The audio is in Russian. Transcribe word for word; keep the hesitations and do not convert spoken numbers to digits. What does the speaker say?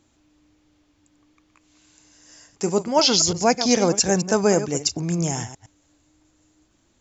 ты вот можешь заблокировать рен тв блядь у меня